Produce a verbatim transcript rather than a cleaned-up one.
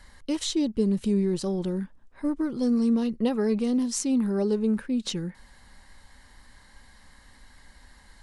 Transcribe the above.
If she had been a few years older, Herbert Linley might never again have seen her a living creature.